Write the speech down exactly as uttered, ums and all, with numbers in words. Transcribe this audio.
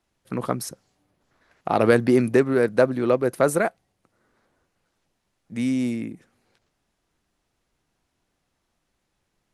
ألفين وخمسة. عربية البي ام دبليو دبليو الابيض فازرق دي.